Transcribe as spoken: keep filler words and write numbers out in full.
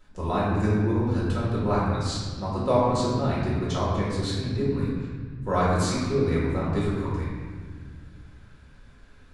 The light within the womb had turned to blackness, not the darkness of night in which objects are seen dimly, for I could see clearly and without difficulty.